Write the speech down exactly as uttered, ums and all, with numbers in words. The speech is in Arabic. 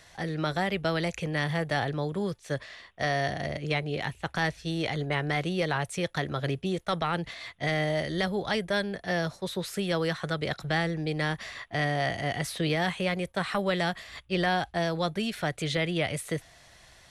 المغاربة، ولكن هذا الموروث يعني الثقافي المعماري العتيق المغربي طبعا له أيضا خصوصية ويحظى بإقبال من السياح، يعني تحول إلى وظيفة تجارية استثمارية